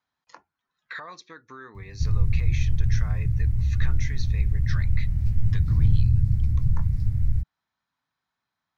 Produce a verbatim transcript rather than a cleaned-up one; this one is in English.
Carlsberg Brewery is the location to try the country's favorite drink, the Green.